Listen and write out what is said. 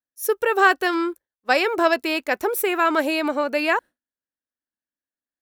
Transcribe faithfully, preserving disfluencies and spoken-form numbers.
सुप्रभातम्, वयं भवते कथं सेवामहे, महोदय?